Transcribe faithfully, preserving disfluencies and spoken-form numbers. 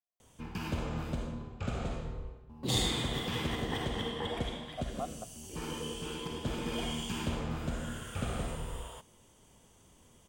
أتمنى.